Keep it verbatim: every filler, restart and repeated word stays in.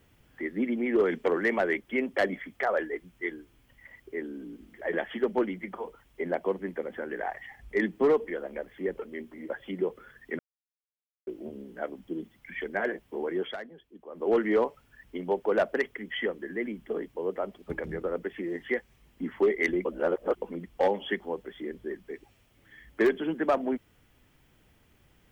dirimido el problema de quién calificaba el, el, el, el asilo político en la Corte Internacional de la Haya. El propio Adán García también pidió asilo en una ruptura institucional por varios años, y cuando volvió invocó la prescripción del delito y por lo tanto fue candidato a la presidencia y fue electo hasta dos mil once como presidente del Perú. Pero esto es un tema muy